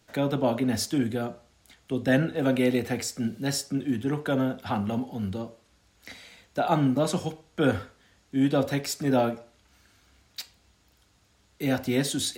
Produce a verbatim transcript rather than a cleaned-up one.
tilbake neste uke, da den evangelieteksten nesten utelukkende handler om ånder. Det andre som hopper ut av teksten i dag er at Jesus